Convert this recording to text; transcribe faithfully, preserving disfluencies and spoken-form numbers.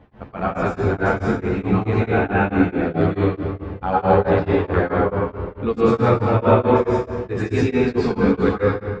La palabra se trata de que no queda nadie de Dios ahora llega. Los sacerdotes deciden sobre el cuerpo.